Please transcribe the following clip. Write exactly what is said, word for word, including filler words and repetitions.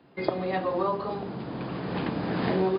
When we have a welcome and we'll